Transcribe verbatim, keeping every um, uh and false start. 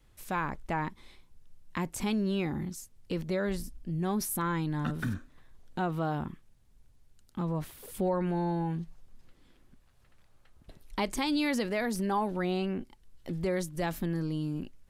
fact that at ten years, if there's no sign of of a of a formal at ten years, if there's no ring, there's definitely